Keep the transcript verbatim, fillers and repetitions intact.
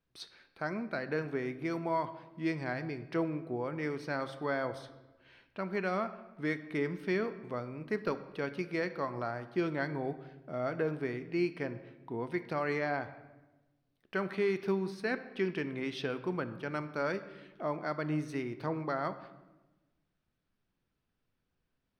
thắng tại đơn vị Gilmore, duyên hải miền Trung của New South Wales. Trong khi đó, việc kiểm phiếu vẫn tiếp tục cho chiếc ghế còn lại chưa ngã ngũ ở đơn vị Deakin của Victoria. Trong khi thu xếp chương trình nghị sự của mình cho năm tới, ông Albanese thông báo